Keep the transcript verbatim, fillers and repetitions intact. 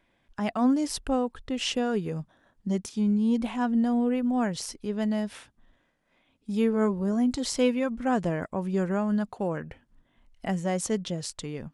I only spoke to show you that you need have no remorse, even if you were willing to save your brother of your own accord, as I suggest to you.